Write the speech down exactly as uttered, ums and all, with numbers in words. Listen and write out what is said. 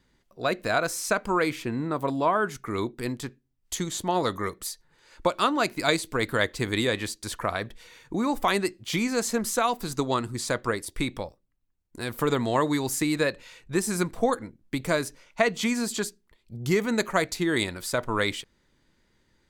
Like that, a separation of a large group into two smaller groups. But unlike the icebreaker activity I just described, we will find that Jesus himself is the one who separates people. And furthermore, we will see that this is important because had Jesus just given the criterion of separation,